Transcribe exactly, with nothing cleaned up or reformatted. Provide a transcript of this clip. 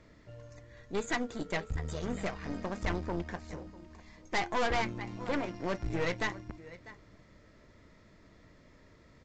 你身體就減少很多傷風咳嗽。第二呢，因為我覺得